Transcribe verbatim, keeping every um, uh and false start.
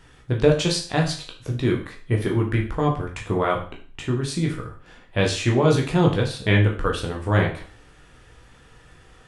The Duchess asked the Duke if it would be proper to go out to receive her, as she was a countess and a person of rank.